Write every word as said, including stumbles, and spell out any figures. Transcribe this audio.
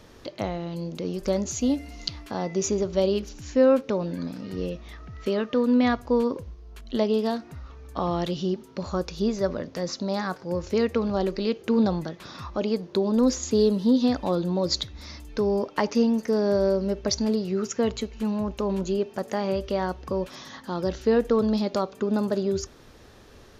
And you can see this is a very fair tone में, ये fair tone में आपको लगेगा और ही बहुत ही ज़बरदस्त में आपको फेयर टोन वालों के लिए टू नंबर, और ये दोनों सेम ही हैं ऑलमोस्ट। तो आई थिंक uh, मैं पर्सनली यूज़ कर चुकी हूँ, तो मुझे ये पता है कि आपको अगर फेयर टोन में है तो आप टू नंबर यूज़